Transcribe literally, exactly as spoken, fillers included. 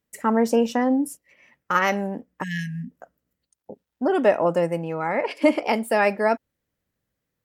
conversations. I'm, um, a little bit older than you are, and so I grew up